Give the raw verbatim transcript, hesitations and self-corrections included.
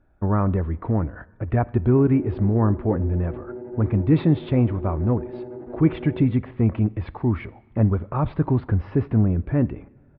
around every corner. Adaptability is more important than ever. When conditions change without notice, quick strategic thinking is crucial. And with obstacles consistently impending,